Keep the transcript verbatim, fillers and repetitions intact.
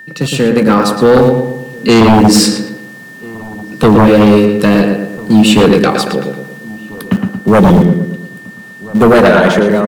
To share the gospel is the way that you share the gospel. What do you? The way that I share the gospel.